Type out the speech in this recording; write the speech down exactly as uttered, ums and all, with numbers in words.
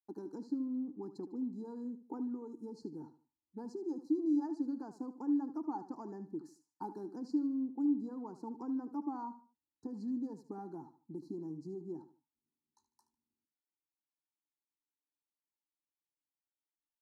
a ƙarƙashin wacce ƙungiyar ƙwallo ya shiga. Rashid Yakini ya shiga gasar ƙwallon ƙafa ta Olympics a ƙarƙashin ƙungiyar wasan ƙwallon ƙafa ta Julius Berger da ke Najeriya.